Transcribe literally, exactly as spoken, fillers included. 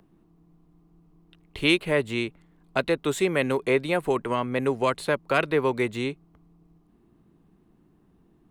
ਠੀਕ ਹੈ ਜੀ ਅਤੇ ਤੁਸੀਂ ਮੈਨੂੰ ਇਹਦੀਆਂ ਫੋਟੋਆਂ ਮੈਨੂੰ ਵਟਸਐਪ ਕਰ ਦੇਵੋਗੇ ਜੀ